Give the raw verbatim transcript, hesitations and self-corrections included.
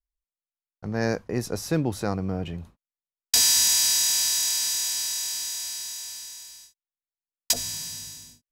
And there is a cymbal sound emerging.